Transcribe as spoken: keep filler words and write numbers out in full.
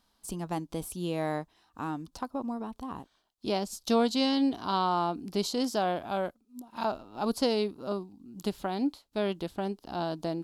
event this year. Um, talk about more about that. Yes, Georgian uh, dishes are, are uh, I would say, uh, different, very different uh, than